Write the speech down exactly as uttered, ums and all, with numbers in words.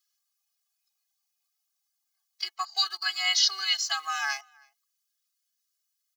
Ты походу гоняешь лысого.